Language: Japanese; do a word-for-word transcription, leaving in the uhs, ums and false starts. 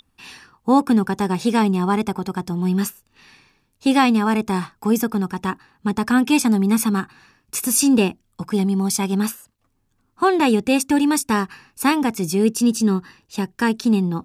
多くの方が被害に遭われたことかと思います。被害に遭われたご遺族の方、また関係者の皆様、謹んでお悔やみ申し上げます。本来予定しておりましたさんがつじゅういちにちのひゃっかい記念の